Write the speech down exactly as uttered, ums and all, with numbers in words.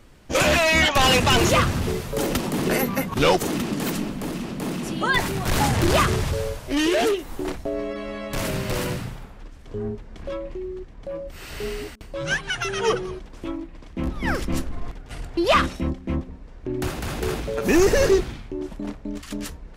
把你放下。Nope。呀！嗯。呀！